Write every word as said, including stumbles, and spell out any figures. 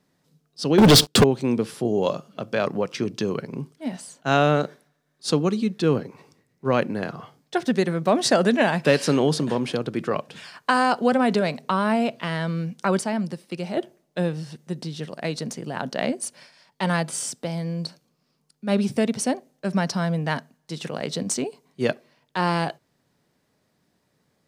So we were just talking before about what you're doing. Yes. Uh, so what are you doing right now? Dropped a bit of a bombshell, didn't I? That's an awesome bombshell to be dropped. Uh, what am I doing? I am, I would say I'm the figurehead of the digital agency Loud Days, and I'd spend maybe thirty percent of my time in that digital agency. Yeah. Uh,